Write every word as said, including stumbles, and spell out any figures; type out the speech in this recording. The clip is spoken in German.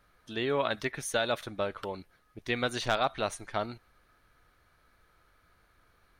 Leo ein dickes Seil auf dem Balkon, mit dem er sich herablassen kann.